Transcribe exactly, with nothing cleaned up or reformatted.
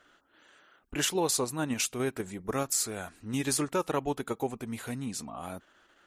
Пришло осознание, что эта вибрация не результат работы какого-то механизма, а